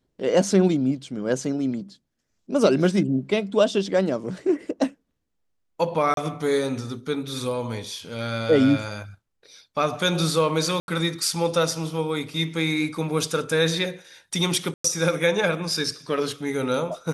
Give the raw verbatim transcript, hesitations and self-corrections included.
É, é sem limites, meu, é sem limites. Mas olha, mas diz-me, quem é que tu achas que ganhava? Opa, depende, depende dos homens. É isso. Ah, pá, depende dos homens. Eu acredito que se montássemos uma boa equipa e, com boa estratégia, tínhamos capacidade de ganhar. Não sei se concordas comigo ou não.